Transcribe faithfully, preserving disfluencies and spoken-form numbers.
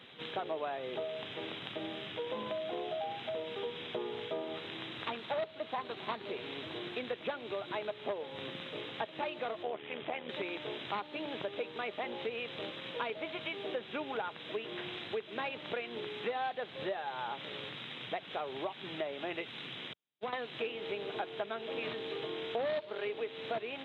come away. I'm awfully fond of hunting. In the jungle I'm at home. A tiger or chimpanzee are things that take my fancy. I visited the zoo last week with my friend Zer de Zer. That's a rotten name, ain't it? While gazing at the monkeys, Aubrey whispered in.